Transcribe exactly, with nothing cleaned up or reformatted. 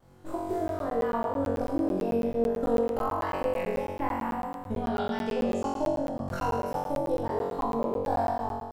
Khúc chưa rất là lâu, cũng tốn thời gian nên tôi có phải cảm giác là nhưng mà lần này chỉ có bị sót khúc thôi, không bị sót khúc nhưng mà nó không đủ tê thôi.